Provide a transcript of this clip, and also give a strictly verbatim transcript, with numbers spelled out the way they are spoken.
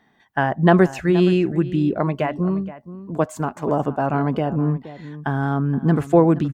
Uh, number, uh, three number three would be Armageddon. Armageddon. What's not to love about Armageddon? Um, um, number four would be